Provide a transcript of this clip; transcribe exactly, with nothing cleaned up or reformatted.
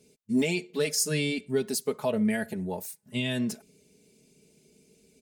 Nate Blakeslee wrote this book called American Wolf. And